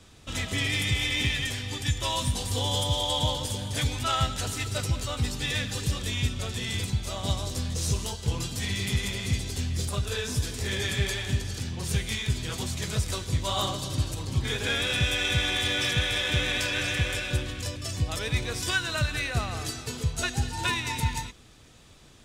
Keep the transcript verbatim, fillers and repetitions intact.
A ver, y que suene la alegría.